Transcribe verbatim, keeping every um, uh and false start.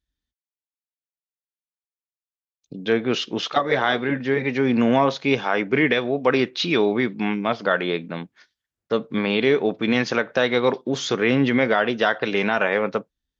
जो कि उस, उसका भी हाइब्रिड जो है कि जो इनोवा उसकी हाइब्रिड है वो बड़ी अच्छी है, वो भी मस्त गाड़ी है एकदम। तो मेरे ओपिनियन से लगता है कि अगर उस रेंज में गाड़ी जाके लेना रहे, मतलब